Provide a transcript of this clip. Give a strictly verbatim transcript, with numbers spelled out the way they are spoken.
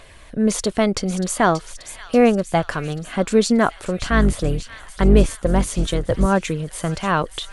Mister Fenton himself, hearing of their coming, had ridden up from Tansley and missed the messenger that Marjorie had sent out.